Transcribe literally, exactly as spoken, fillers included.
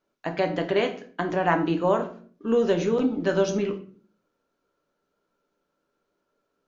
Aquest decret entrarà en vigor l'u de juny de dos mil u.